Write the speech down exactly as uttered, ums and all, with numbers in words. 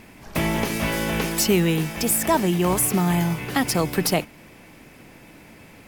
TUI. Discover your smile. Atoll Protect.